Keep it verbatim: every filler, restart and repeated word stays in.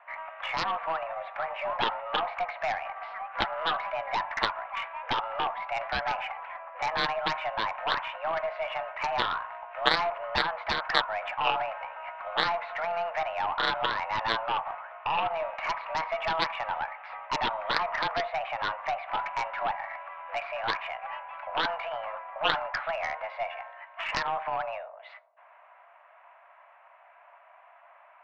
Channel four News brings you the most experience, the most in-depth coverage, the most information. Then on election night, watch your decision pay off. Live non-stop coverage all evening. Live streaming video online and on mobile. All new text message election alerts. And a live conversation on Facebook and Twitter. This election, one team, one clear decision. Channel four News.